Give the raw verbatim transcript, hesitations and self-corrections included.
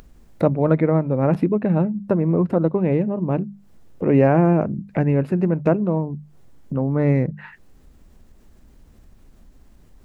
Tampoco la quiero abandonar así porque, ajá, también me gusta hablar con ella, normal. Pero ya a nivel sentimental no, no me,